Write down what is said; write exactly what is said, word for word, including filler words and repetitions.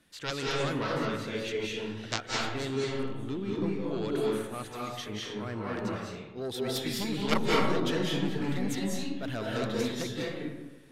Sterling Crime Association about his win Louis Award for Fast Fiction Crime Writing. We'll also be speaking with Doctor Legend Mackenzie about her latest detective